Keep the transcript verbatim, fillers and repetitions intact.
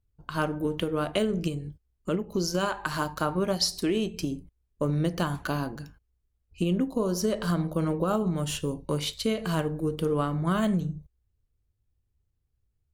aha ruguuto rwa Elgin orikuza aha Kabura Street omu Metankaaga. Hinduka oze aha mukono gwa bumosho oshike aha ruguuto rwa Mwani.